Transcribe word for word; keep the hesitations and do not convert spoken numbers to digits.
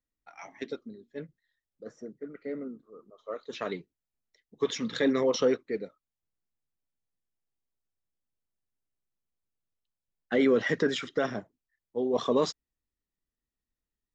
او حتت من الفيلم، بس الفيلم كامل ما اتفرجتش عليه. ما كنتش متخيل ان هو شيق كده. ايوه الحته دي شفتها. هو خلاص